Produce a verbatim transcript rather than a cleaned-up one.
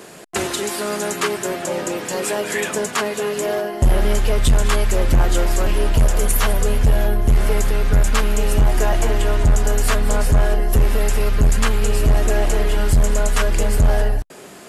Bitches on a Bieber, baby, cause I keep the party up. Let it catch your nigga, dodge it before he kept this ten week up. Three paper please, I got angel numbers in my blood. Three paper please, I got angels in my fucking blood.